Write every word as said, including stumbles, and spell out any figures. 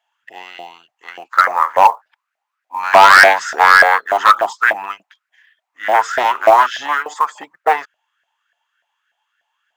em, em carnaval, mas é, eu já gostei muito. E assim, hoje eu só fico pensando